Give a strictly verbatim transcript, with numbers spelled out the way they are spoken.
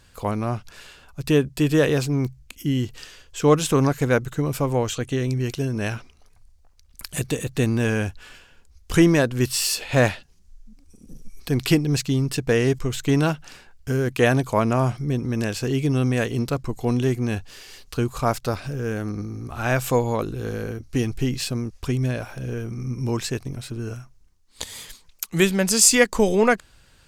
grønnere. Og det, det er der, jeg sådan i sorte stunder kan være bekymret for, at vores regering i virkeligheden er. At, at den øh, primært vil have den kendte maskine tilbage på skinner, øh, gerne grønnere, men, men altså ikke noget med at ændre på grundlæggende drivkræfter, øh, ejerforhold, øh, B N P som primær øh, målsætning osv. Hvis man så siger, at corona